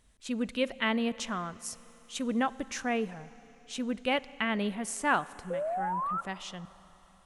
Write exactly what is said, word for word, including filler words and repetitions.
She would give Annie a chance. She would not betray her. She would get Annie herself to make her own confession.